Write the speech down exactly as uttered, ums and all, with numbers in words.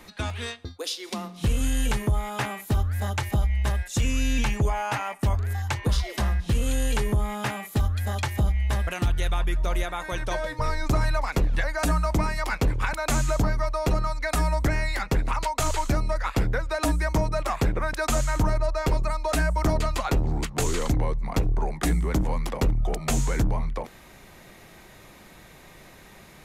Where she want? He want fuck, fuck, fuck, fuck. She want fuck. Where she want? He want fuck, fuck, fuck, fuck. Pero nos lleva victoria bajo el top. Hoy man, man. Llegaron los Fireman. A darle fuego a todos los que no lo creían. Estamos caputeando acá desde los tiempos del rap. Rechazo en el ruedo demostrándole puro danzal. Rude Boy and Batman rompiendo el phantom como Bel Phantom.